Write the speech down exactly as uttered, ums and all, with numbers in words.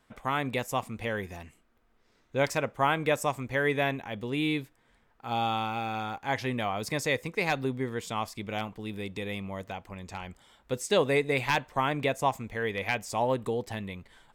Prime Getzlaf and Perry then. The Ducks had a Prime Getzlaf and Perry then, I believe. Uh, actually, no. I was going to say I think they had Luby Versnovsky, but I don't believe they did anymore at that point in time. But still, they, they had Prime Getzlaf and Perry. They had solid goaltending.